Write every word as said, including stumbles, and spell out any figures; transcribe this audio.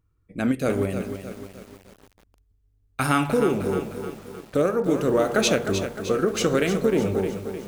na mita rwenda. Aha nkurungu tora oruguuto rwa kashatu orurikushohora enkurungu